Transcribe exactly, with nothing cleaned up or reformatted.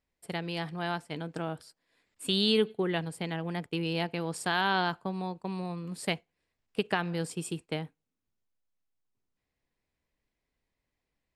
hacer amigas nuevas en otros círculos, no sé, en alguna actividad que vos hagas, cómo, cómo, no sé, qué cambios hiciste.